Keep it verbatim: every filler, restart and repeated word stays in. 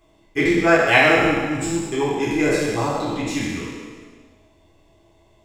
এটি প্রায় এগারো ফুট উঁচু এবং এটি আছে বাহাত্তরটি ছিদ্র।